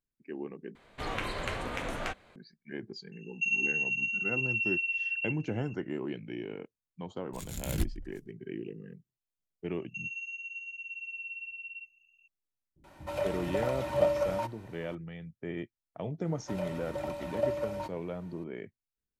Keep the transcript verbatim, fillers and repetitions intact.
qué bueno que bicicleta sin ningún problema, porque realmente hay mucha gente que hoy en día no sabe manejar bicicleta increíblemente. Pero, pero ya pasando realmente a un tema similar, porque ya que estamos hablando de